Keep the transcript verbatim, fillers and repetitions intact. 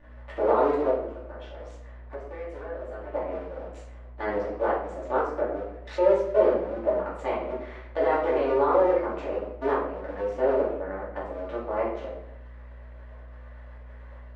Belonging to local professionals, her spirits rose under their influence, and, like Missus Mossberg, she was thin, but not sane, that after being long in the country, nothing could be so good for her as a little quiet trip.